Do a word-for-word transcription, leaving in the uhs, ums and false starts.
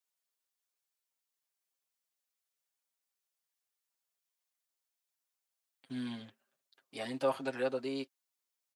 إمم. يعني أنت واخد الرياضة دي